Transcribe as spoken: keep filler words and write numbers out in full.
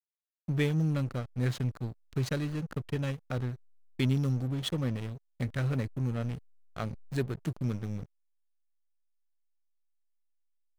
बे मुंदांखा नेरसोनखौ फैसालिजों खोबथेनाय आरो बेनि नंगुबै समायनायाव हेंथा होनायखौ नुनानै आं जोबोद दुखु मोनदोंमोन।